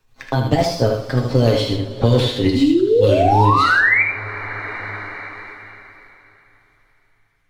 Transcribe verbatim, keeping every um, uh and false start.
A best of compilation postage was released.